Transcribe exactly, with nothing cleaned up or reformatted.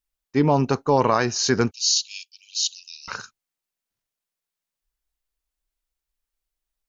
Dim ond y gorau sydd yn dysgu yn yr ysgol fach.